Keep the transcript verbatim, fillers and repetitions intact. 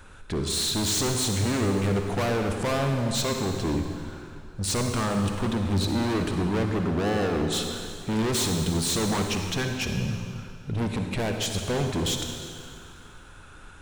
His sense of hearing had acquired a fine subtlety, and sometimes putting his ear to the rugged walls, he listened with so much attention that he could catch the faintest